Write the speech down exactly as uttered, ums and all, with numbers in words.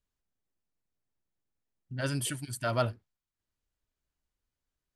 لازم تشوف مستقبلها.